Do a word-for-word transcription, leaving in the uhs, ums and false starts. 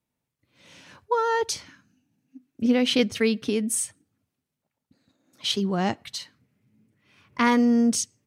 What? You know, she had three kids. She worked. And